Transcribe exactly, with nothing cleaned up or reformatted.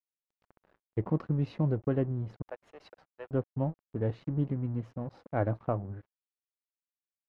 Les contributions de Polanyi sont axées sur son développement de la chimiluminescence à l'infrarouge.